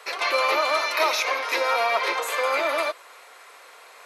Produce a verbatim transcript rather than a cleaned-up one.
Dacă aș putea să